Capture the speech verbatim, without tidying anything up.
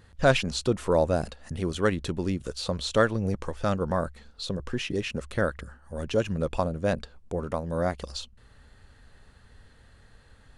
Passion stood for all that, and he was ready to believe that some startlingly profound remark, some appreciation of character, or a judgment upon an event bordered on the miraculous.